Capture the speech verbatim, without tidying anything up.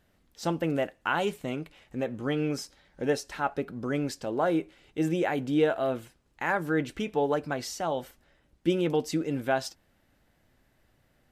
Something that I think, and that brings, or this topic brings to light, is the idea of average people like myself being able to invest